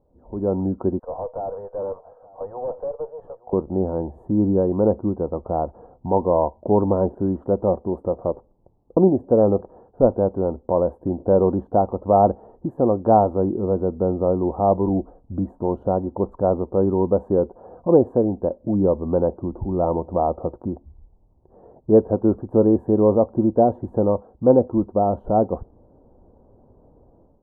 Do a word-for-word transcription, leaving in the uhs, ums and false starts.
hogyan működik a határvédelem. Ha jó a szervezés, akkor néhány szíriai menekültet akár maga a kormányfő is letartóztathat. A miniszterelnök feltehetően palesztin terroristákat vár, hiszen a gázai övezetben zajló háború biztonsági kockázatairól beszélt, amely szerinte újabb menekült hullámot válthat ki. Érthető Fico részéről az aktivitás, hiszen a menekült válság a